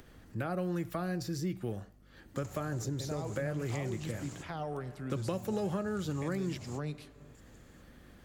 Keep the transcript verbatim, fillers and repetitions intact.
not only finds his equal, but finds himself badly handicapped. The buffalo hunters and range drink